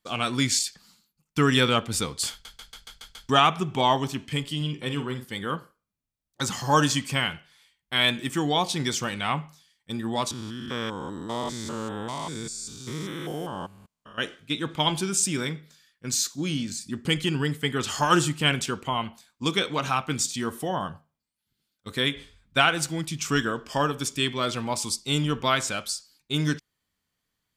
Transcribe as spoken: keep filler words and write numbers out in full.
on at least thirty other episodes. Grab the bar with your pinky and your ring finger as hard as you can. And if you're watching this right now, and you're watching, right, get your palm to the ceiling and squeeze your pinky and ring finger as hard as you can into your palm. Look at what happens to your forearm. Okay, that is going to trigger part of the stabilizer muscles in your biceps, in your